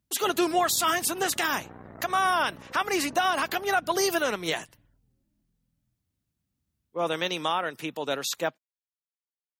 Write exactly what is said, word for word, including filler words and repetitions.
Who's going to do more signs than this guy? Come on. How many has he done? How come you're not believing in him yet? Well, there are many modern people that are skeptical